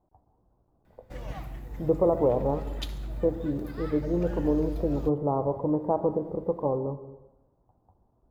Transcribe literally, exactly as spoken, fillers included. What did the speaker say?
Dopo la guerra, servì il regime comunista jugoslavo come capo del protocollo.